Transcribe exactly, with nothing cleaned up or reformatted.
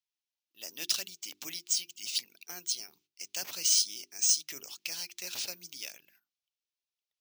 La neutralité politique des films indiens est appréciée ainsi que leur caractère familial.